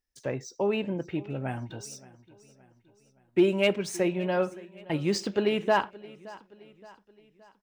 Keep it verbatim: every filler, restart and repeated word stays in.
space, or even the people around us. Being able to say, you know, I used to believe that,